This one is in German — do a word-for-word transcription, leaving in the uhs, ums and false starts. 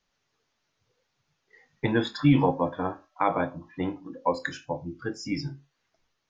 Industrieroboter arbeiten flink und ausgesprochen präzise.